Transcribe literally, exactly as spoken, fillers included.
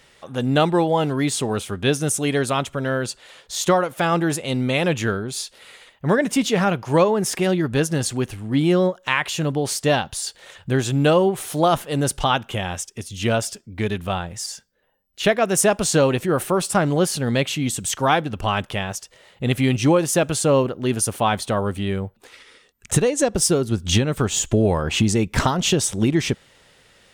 the number one resource for business leaders, entrepreneurs, startup founders, and managers. And we're going to teach you how to grow and scale your business with real actionable steps. There's no fluff in this podcast. It's just good advice. Check out this episode. If you're a first-time listener, make sure you subscribe to the podcast. And if you enjoy this episode, leave us a five-star review. Today's episode is with Jennifer Spohr. She's a conscious leadership